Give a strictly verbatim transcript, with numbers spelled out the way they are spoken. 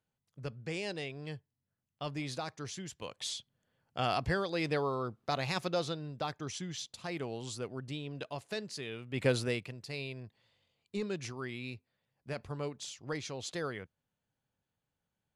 the banning of these Doctor Seuss books. Uh, apparently, there were about a half a dozen Doctor Seuss titles that were deemed offensive because they contain imagery that promotes racial stereotypes.